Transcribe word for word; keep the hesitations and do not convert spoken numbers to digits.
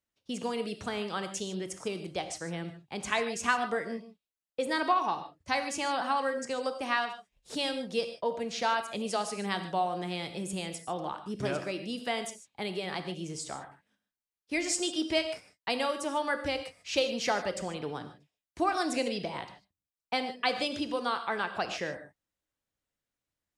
he's going to be playing on a team that's cleared the decks for him. And Tyrese Halliburton is not a ball hog. Tyrese Halliburton's going to look to have him get open shots, and he's also going to have the ball in the hand, his hands a lot. He plays yep. great defense, and again, I think he's a star. Here's a sneaky pick. I know it's a homer pick. Shaedon Sharpe at twenty to one. Portland's going to be bad, and I think people not are not quite sure.